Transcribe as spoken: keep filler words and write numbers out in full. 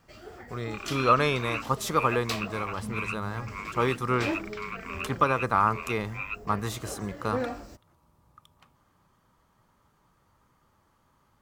우리 두 연예인의 거치가 걸려있는 문제라고 말씀드렸잖아요. 저희 둘을 길바닥에 나앉게 만드시겠습니까?